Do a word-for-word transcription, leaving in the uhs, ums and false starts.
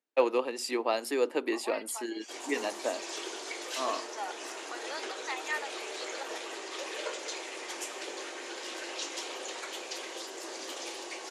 我都很喜欢，所以我特别喜欢吃越南菜。嗯。我觉得东南亚的美食很